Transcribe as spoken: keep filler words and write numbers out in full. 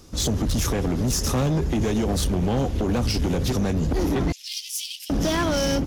Son petit frère le Mistral est d'ailleurs en ce moment au large de la Birmanie. Euh,